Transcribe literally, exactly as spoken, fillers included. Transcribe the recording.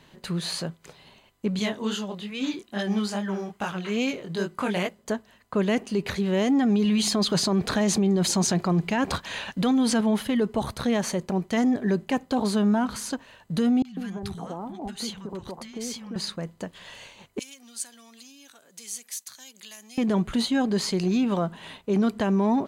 tous. Eh bien, aujourd'hui, nous allons parler de Colette, Colette l'écrivaine, mille huit cent soixante-treize à mille neuf cent cinquante-quatre, dont nous avons fait le portrait à cette antenne le quatorze mars deux mille vingt-trois. On peut s'y reporter si on le souhaite. Et nous allons lire des extraits glanés dans plusieurs de ses livres, et notamment